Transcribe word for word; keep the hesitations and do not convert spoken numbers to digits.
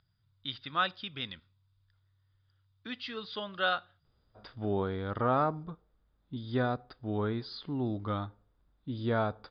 İhtimal ki benim. Üç yıl sonra Твой раб, я твой слуга. Я